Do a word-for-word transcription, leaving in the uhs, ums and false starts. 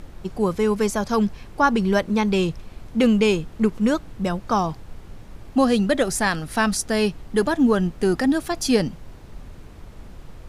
của vê o vê Giao thông qua bình luận nhan đề "Đừng để đục nước béo cò". Mô hình bất động sản farmstay được bắt nguồn từ các nước phát triển.